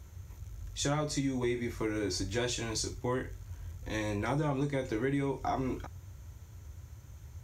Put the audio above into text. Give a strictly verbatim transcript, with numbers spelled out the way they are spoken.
Shout out to you, Wavy, for the suggestion and support. And now that I'm looking at the video, I'm